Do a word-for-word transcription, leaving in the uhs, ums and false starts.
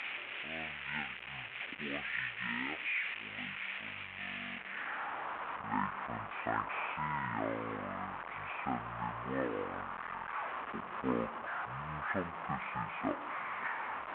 giga sur l'iPhone cinq C en dix-sept mémoire, je crois pas, il me semble que c'est ça.